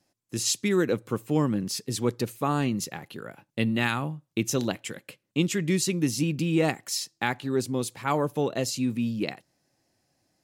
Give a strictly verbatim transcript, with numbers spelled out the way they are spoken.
The spirit of performance is what defines Acura, and now it's electric. Introducing the Z D X, Acura's most powerful S U V yet.